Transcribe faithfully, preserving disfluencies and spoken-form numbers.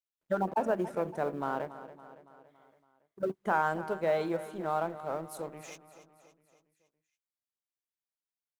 C'è una casa di fronte al mare. Soltanto che io finora ancora non sono riuscita.